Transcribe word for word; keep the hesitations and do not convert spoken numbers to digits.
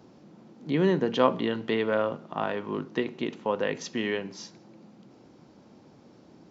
Even if the job didn't pay well I would take it for the experience